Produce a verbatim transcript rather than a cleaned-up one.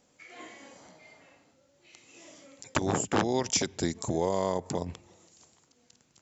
двустворчатый клапан